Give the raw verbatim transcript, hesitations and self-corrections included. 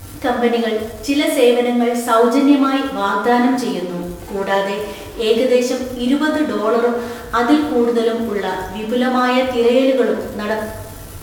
കമ്പനികൾ ചില സേവനങ്ങൾ സൗജന്യമായി വാഗ്ദാനം ചെയ്യുന്നു. കൂടാതെ ഏകദേശം ഇരുപത് ഡോളറും അതിൽ കൂടുതലും ഉള്ള വിപുലമായ തിരയലുകളും നട